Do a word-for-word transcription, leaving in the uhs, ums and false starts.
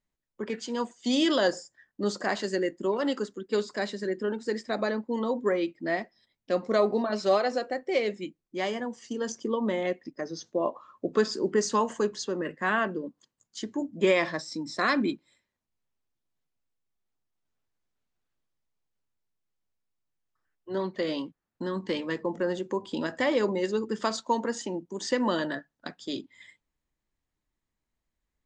porque tinham filas nos caixas eletrônicos, porque os caixas eletrônicos eles trabalham com no break, né? Então, por algumas horas até teve. E aí eram filas quilométricas. Os, o, o pessoal foi para o supermercado, tipo guerra, assim, sabe? Não tem, não tem. Vai comprando de pouquinho. Até eu mesmo eu faço compra, assim, por semana aqui.